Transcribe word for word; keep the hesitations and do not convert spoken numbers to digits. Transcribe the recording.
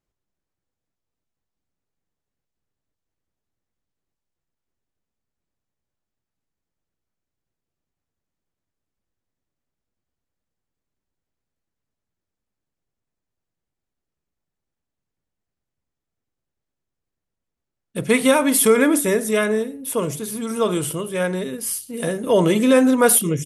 E peki abi söylemeseniz yani sonuçta siz ürün alıyorsunuz yani, yani onu ilgilendirmez sonuçta.